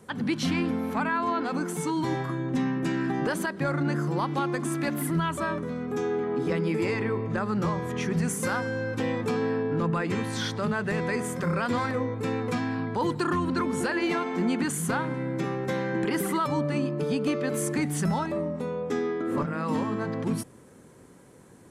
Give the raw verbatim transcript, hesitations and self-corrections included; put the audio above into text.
От бичей фараоновых слуг до саперных лопаток спецназа я не верю давно в чудеса, но боюсь, что над этой страною поутру вдруг зальет небеса пресловутой египетской тьмою. Фараон отпустил